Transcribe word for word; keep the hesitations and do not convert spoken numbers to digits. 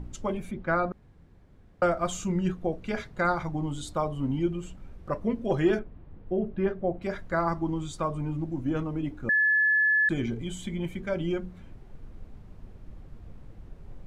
desqualificada para assumir qualquer cargo nos Estados Unidos, para concorrer ou ter qualquer cargo nos Estados Unidos no governo americano. Ou seja, isso significaria